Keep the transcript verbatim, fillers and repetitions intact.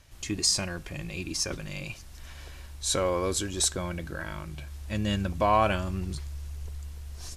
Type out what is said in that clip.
to the center pin eighty-seven A. So those are just going to ground. And then the bottom